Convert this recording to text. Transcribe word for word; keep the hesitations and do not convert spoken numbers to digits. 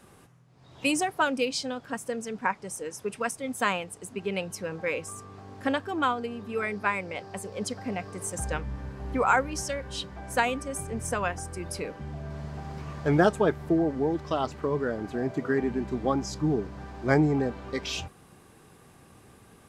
These are foundational customs and practices which Western science is beginning to embrace. Kanaka Maoli view our environment as an interconnected system. Through our research, scientists in SOAS do too. And that's why four world-class programs are integrated into one school, lending it